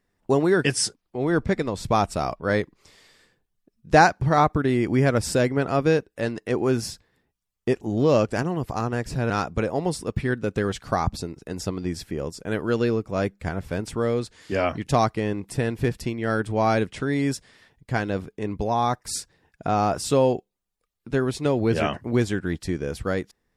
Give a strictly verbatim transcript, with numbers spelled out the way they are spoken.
when we were it's when we were picking those spots out, right? That property, we had a segment of it, and it was, it looked, I don't know if Onyx had not, but it almost appeared that there was crops in, in some of these fields, and it really looked like kind of fence rows. Yeah. You're talking ten, fifteen yards wide of trees, kind of in blocks. Uh, so there was no wizard, yeah. wizardry to this, right?